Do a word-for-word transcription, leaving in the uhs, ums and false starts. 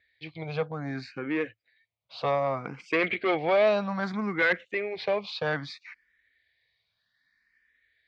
de comida japonesa, sabia? Só sempre que eu vou é no mesmo lugar que tem um self-service.